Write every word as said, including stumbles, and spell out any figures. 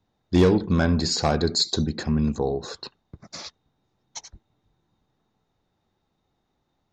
The old man decided to become involved.